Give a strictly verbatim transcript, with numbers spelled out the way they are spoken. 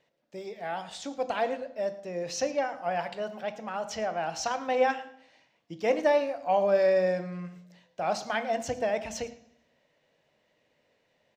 Det er super dejligt at øh, se jer, og jeg har glædet mig rigtig meget til at være sammen med jer igen i dag. Og øh, der er også mange ansigter, jeg ikke har set